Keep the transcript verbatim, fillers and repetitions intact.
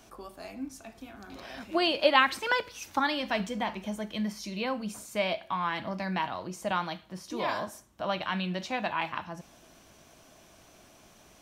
cool things. I can't remember. I Wait, it actually might be funny if I did that because, like, in the studio, we sit on, well, they're metal. We sit on, like, the stools. Yeah. But, like, I mean, the chair that I have has